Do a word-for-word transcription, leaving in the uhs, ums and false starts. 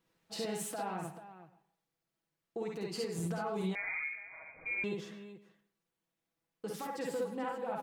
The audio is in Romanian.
Ce sta? Uite ce-ți dau eu. Îți face să meargă